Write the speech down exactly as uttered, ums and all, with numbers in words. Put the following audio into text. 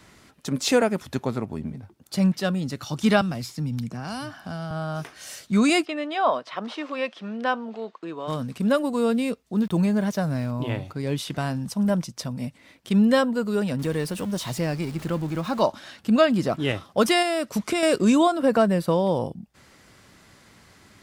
좀 치열하게 붙을 것으로 보입니다. 쟁점이 이제 거기란 말씀입니다. 아, 요 얘기는요. 잠시 후에 김남국 의원, 김남국 의원이 오늘 동행을 하잖아요. 예. 그 열 시 반 성남지청에 김남국 의원 연결해서 좀 더 자세하게 얘기 들어보기로 하고 김광일 기자. 예. 어제 국회의원회관에서